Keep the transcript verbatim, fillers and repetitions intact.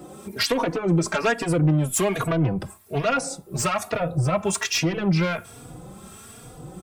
Что хотелось бы сказать из организационных моментов. У нас завтра запуск челленджа